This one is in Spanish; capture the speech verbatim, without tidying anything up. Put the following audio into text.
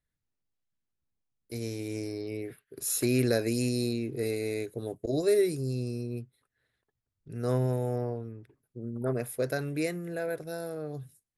Y sí, la di eh, como pude y no, no me fue tan bien, la verdad.